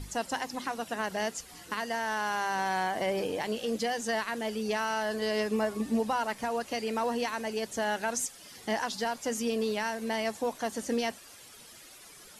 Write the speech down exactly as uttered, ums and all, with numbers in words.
ترتأت محافظة الغابات على يعني إنجاز عملية مباركة وكريمة، وهي عملية غرس أشجار تزيينية ما يفوق ثلاثمائة